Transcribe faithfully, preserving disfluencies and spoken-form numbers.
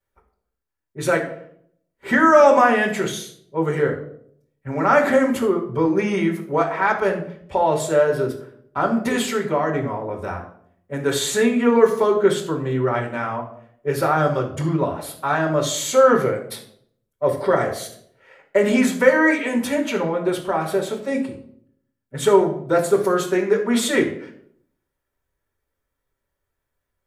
It's like, here are all my interests over here. And when I came to believe, what happened, Paul says, is I'm disregarding all of that. And the singular focus for me right now is I am a doulos. I am a servant of Christ. And he's very intentional in this process of thinking. And so that's the first thing that we see.